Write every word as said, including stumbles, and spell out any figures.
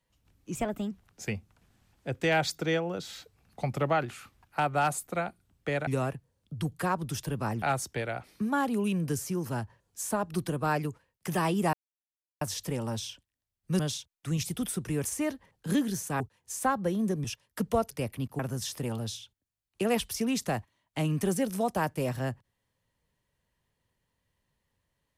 Isso ela tem? Sim. Até às estrelas com trabalhos. Ad astra per... Melhor, do cabo dos trabalhos. Aspera. Mário Lino da Silva sabe do trabalho que dá a ir às estrelas. Mas do Instituto Superior Ser, regressar, sabe ainda menos que pode técnico das estrelas. Ele é especialista em trazer de volta à Terra